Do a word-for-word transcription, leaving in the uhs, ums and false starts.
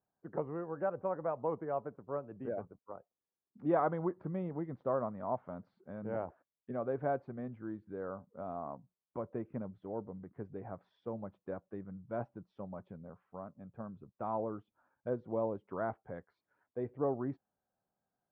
Because we, we're got to talk about both the offensive front and the defensive yeah. front. Yeah, I mean, we, to me, we can start on the offense. And, yeah. you know, they've had some injuries there, uh, but they can absorb them because they have so much depth. They've invested so much in their front in terms of dollars as well as draft picks. They throw Reese